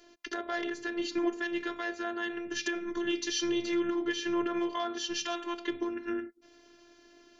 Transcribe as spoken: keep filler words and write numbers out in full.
Dabei ist er nicht notwendigerweise an einen bestimmten politischen, ideologischen oder moralischen Standort gebunden.